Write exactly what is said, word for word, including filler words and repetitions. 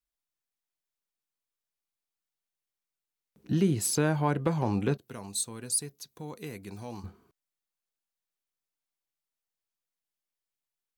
Lise har behandlet brannsåret sitt på egen hånd.